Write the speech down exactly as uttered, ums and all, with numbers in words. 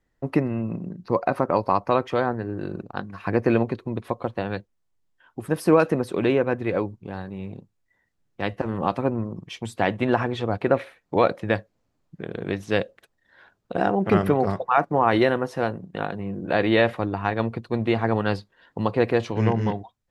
ممكن توقفك او تعطلك شويه عن ال... عن الحاجات اللي ممكن تكون بتفكر تعملها. وفي نفس الوقت مسؤوليه بدري قوي يعني. يعني انت م- اعتقد مش مستعدين لحاجه شبه كده في الوقت ده ب- بالذات. يعني ممكن في فاهمك اه. مجتمعات معينه مثلا، يعني الارياف ولا حاجه، ممكن تكون دي حاجه مناسبه. هما كده كده م- شغلهم م. موجود.